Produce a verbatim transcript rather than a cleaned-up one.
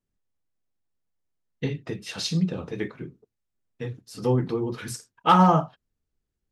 え、で、写真見たら出てくる？え、そ、どういうどういうことですか？ああ。